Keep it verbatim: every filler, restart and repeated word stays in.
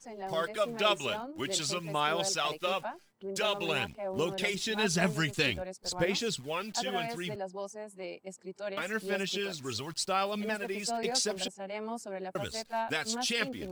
Park of Dublin, which is a mile south of Dublin. Location is everything. Spacious one, two, and three minor finishes, resort-style amenities, exceptional service. That's Champion.